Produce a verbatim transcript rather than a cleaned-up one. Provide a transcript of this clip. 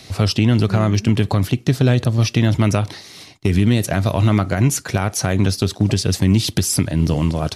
verstehen und so kann man bestimmte Konflikte vielleicht auch verstehen, dass man sagt, der will mir jetzt einfach auch nochmal ganz klar zeigen, dass das gut ist, dass wir nicht bis zum Ende unserer